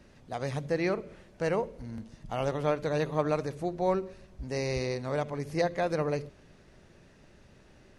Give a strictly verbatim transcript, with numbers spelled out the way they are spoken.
la vez anterior, pero mmm, hablar de José Alberto Callejos, hablar de fútbol, de novela policíaca, de novela